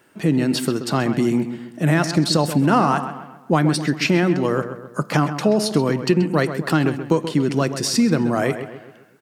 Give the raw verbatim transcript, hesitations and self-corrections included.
opinions for the time being and ask himself not why Mister Chandler or Count Tolstoy didn't write the kind of book he would like to see them write,